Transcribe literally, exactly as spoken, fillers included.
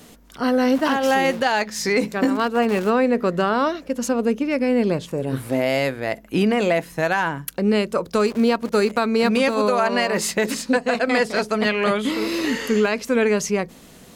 Αλλά εντάξει. Αλλά εντάξει. Η Καλαμάτα είναι εδώ, είναι κοντά και τα Σαββατοκύριακα είναι ελεύθερα. Βέβαια. Είναι ελεύθερα. Ναι, το, το, μία που το είπα, μία, μία που, το... που το ανέρεσες μέσα στο μυαλό σου. Τουλάχιστον εργασιακά.